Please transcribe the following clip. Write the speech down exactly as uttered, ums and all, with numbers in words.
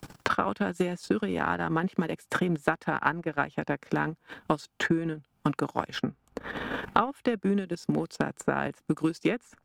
vertrauter, sehr surrealer, manchmal extrem satter, angereicherter Klang aus Tönen und Geräuschen. Auf der Bühne des Mozartsaals begrüßt jetzt